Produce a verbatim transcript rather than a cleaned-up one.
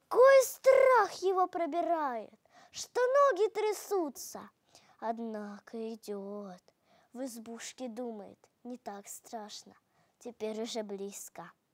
Какой страх его пробирает, что ноги трясутся. Однако идет. В избушке думает, не так страшно, теперь уже близко.